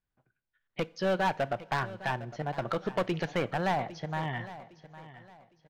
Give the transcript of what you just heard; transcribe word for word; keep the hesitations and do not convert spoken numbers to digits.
เท็กเจอร์ก็อาจจะแบบต่างกันใช่ไหมแต่มันก็คือโปรตีนเกษตรนั่นแหละใช่ไหม